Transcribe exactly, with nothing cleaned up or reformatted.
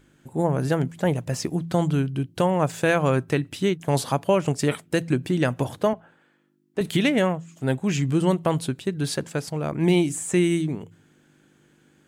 Du coup, on va se dire, mais putain, il a passé autant de, de temps à faire euh, tel pied, et quand on se rapproche, donc c'est-à-dire que peut-être le pied, il est important. Peut-être qu'il est, hein. D'un coup, j'ai eu besoin de peindre ce pied de cette façon-là. Mais c'est...